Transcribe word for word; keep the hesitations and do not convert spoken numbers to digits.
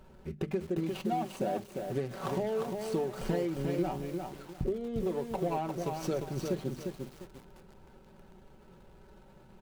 Because the Mishnah said, V'chol tzorchei milah, all the requirements of circumcision.